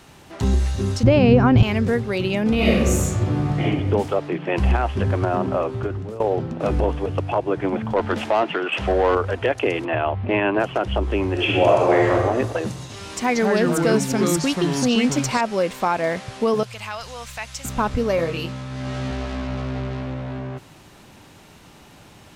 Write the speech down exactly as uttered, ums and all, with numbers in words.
Today on Annenberg Radio News. He's built up a fantastic amount of goodwill, uh, both with the public and with corporate sponsors, for a decade now, and that's not something that you walk away from lightly. Tiger, Tiger Woods goes from goes squeaky from clean to tabloid fodder. We'll look at how it will affect his popularity.